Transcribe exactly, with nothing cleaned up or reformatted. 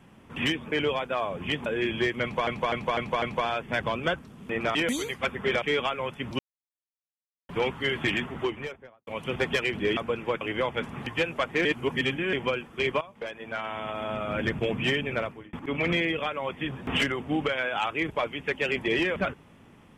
Juste fait le radar, juste les, même pas, même pas, même pas, même pas, même pas cinquante mètres. Les navires, on n'est pas sécurité, ralenti. Donc euh, c'est juste pour prévenir, faire attention, c'est qui arrive, il y a la bonne voie arrivée en fait. Ils viennent passer, donc ils les volent très bas, ben il y a les pompiers, il y a la police. Tout le monde est ralenti sur le coup, ben arrive, pas vite, c'est qui arrive derrière.